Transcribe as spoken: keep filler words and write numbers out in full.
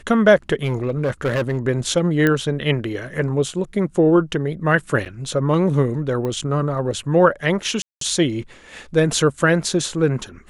come back to England after having been some years in India, and was looking forward to meet my friends, among whom there was none I was more anxious to see than Sir Francis Linton,